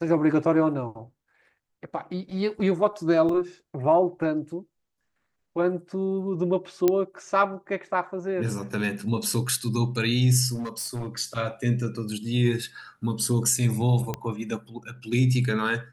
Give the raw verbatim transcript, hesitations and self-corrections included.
seja obrigatório ou não. Epá, e, e, e o voto delas vale tanto quanto de uma pessoa que sabe o que é que está a fazer. Exatamente, uma pessoa que estudou para isso, uma pessoa que está atenta todos os dias, uma pessoa que se envolva com a vida pol- a política, não é?